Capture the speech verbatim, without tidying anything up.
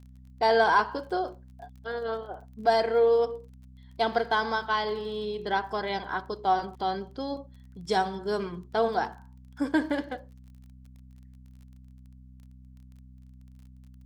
Kalau aku tuh eh, baru yang pertama kali drakor yang aku tonton tuh Janggem, tahu nggak?